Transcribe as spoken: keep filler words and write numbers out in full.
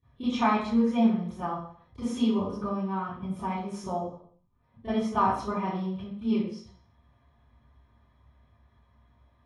He tried to examine himself, to see what was going on inside his soul, but his thoughts were heavy and confused.